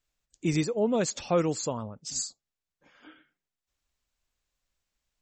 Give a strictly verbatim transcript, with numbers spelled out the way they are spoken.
It is almost total silence.